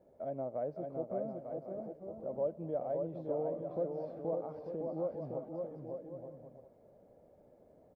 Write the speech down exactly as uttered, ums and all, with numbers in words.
einer Reisegruppe. Da wollten wir eigentlich so kurz vor achtzehn Uhr im